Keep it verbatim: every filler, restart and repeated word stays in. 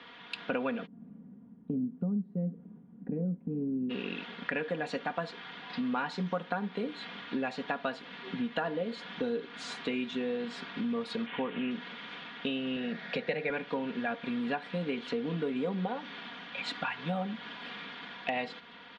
Pero bueno, entonces creo que, creo que las etapas más importantes, las etapas vitales, the stages most important, y que tiene que ver con el aprendizaje del segundo idioma, español, es